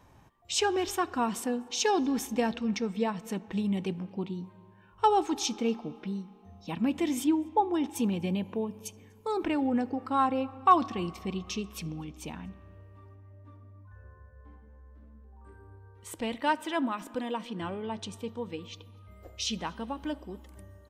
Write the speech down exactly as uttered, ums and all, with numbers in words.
Și-au mers acasă și-au dus de atunci o viață plină de bucurii. Au avut și trei copii, iar mai târziu o mulțime de nepoți, împreună cu care au trăit fericiți mulți ani. Sper că ați rămas până la finalul acestei povești și dacă v-a plăcut,